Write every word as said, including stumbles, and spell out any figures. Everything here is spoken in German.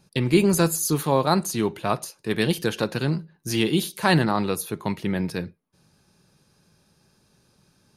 Im Gegensatz zu Frau Randzio-Plath, der Berichterstatterin, sehe ich keinen Anlass für Komplimente.